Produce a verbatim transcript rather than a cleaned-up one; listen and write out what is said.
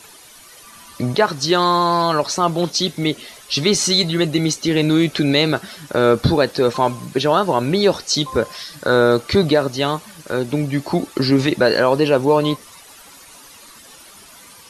Gardien, alors c'est un bon type, mais je vais essayer de lui mettre des Mysterenoi tout de même euh, pour être, enfin j'aimerais avoir un meilleur type euh, que gardien. Euh, donc du coup je vais, bah, alors déjà voir